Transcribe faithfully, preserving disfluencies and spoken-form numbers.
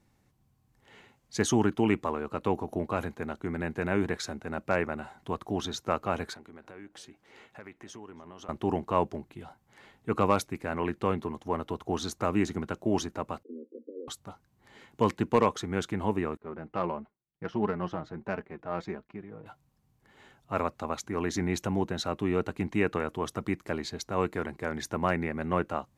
Se suuri tulipalo, joka toukokuun kahdeskymmenesyhdeksäs päivänä tuhatkuusisataakahdeksankymmentäyksi hävitti suurimman osan Turun kaupunkia, joka vastikään oli tointunut vuonna tuhatkuusisataaviisikymmentäkuusi tapahtuneesta pelosta, poltti poroksi myöskin hovioikeuden talon ja suuren osan sen tärkeitä asiakirjoja. Arvattavasti olisi niistä muuten saatu joitakin tietoja tuosta pitkällisestä oikeudenkäynnistä Mainiemen Noita